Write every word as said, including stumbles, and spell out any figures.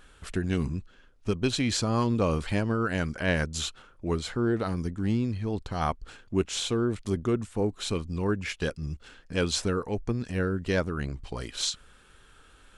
Afternoon, the busy sound of hammer and adze was heard on the green hilltop which served the good folks of Nordstetten as their open-air gathering place.